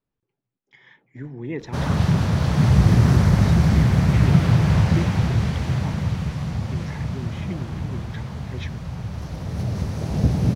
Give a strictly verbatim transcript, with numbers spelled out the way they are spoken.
与午夜场场并采用虚拟录影场拍摄。